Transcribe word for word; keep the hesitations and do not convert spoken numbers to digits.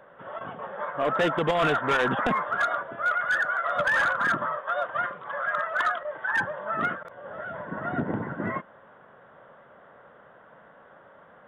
I'll take the bonus bird.